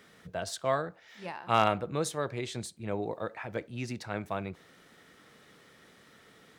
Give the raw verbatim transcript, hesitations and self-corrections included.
best scar. Yeah. Um, but most of our patients, you know, are, have an easy time finding